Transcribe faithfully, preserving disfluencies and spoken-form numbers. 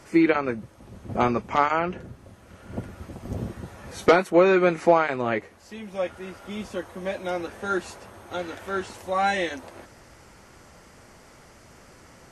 feet on the on the pond. Spence, what have they been flying like? Seems like these geese are committing on the first on the first fly-in.